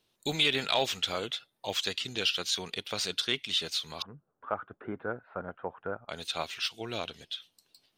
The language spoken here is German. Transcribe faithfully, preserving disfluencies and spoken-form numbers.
Um ihr den Aufenthalt auf der Kinderstation etwas erträglicher zu machen, brachte Peter seiner Tochter eine Tafel Schokolade mit.